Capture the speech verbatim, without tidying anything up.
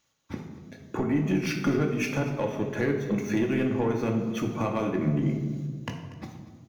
Politisch gehört die Stadt aus Hotels und Ferienhäusern zu Paralimni.